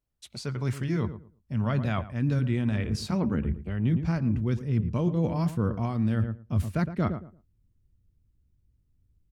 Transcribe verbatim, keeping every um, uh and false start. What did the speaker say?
specifically for you. And right now, EndoDNA is celebrating their new patent with a BOGO offer on their AffectGut.